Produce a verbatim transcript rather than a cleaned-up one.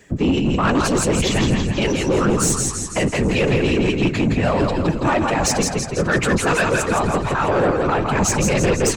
The monetization, influence, and community you can build with podcasting. The virtual summit was called The Power of Podcasting, and it was